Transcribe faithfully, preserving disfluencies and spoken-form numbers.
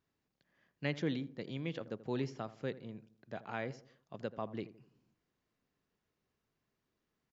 Naturally, the image of the police suffered in the eyes of the public.